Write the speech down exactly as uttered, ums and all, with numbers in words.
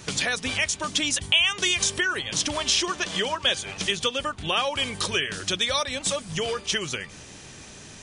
has the expertise and the experience to ensure that your message is delivered loud and clear to the audience of your choosing.